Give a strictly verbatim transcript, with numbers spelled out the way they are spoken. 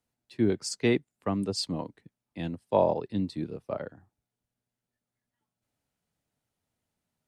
to escape from the smoke and fall into the fire.